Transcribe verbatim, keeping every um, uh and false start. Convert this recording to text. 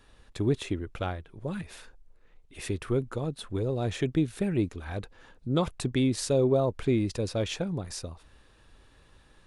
To which he replied, Wife, if it were God's will, I should be very glad not to be so well pleased as I show myself.